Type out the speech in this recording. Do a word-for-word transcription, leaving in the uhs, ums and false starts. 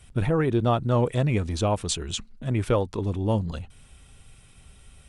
But Harry did not know any of these officers, and he felt a little lonely.